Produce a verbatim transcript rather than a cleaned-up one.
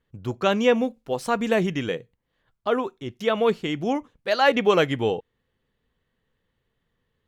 দোকানীয়ে মোক পচা বিলাহী দিলে আৰু এতিয়া মই সেইবোৰ পেলাই দিব লাগিব।